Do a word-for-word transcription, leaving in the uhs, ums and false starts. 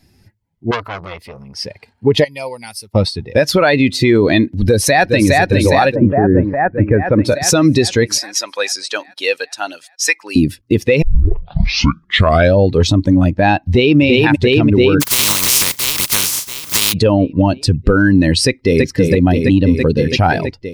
work all day feeling sick, which I know we're not supposed to do. That's what I do too. And the sad thing the is sad that there's thing, a lot of teachers, thing, because some, thing, some districts and some places don't give a ton of sick leave. If they have a sick child or something like that, they may they, have to they, come they, to work feeling sick because they don't want to burn their sick days because they might need them for their child.